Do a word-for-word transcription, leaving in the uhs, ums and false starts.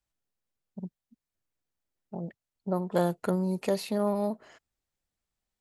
Ouais. Donc la communication